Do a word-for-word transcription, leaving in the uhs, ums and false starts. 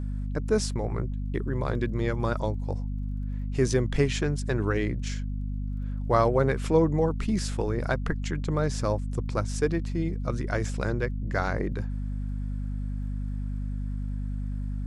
At this moment, it reminded me of my uncle, his impatience and rage, while when it flowed more peacefully, I pictured to myself the placidity of the Icelandic guide.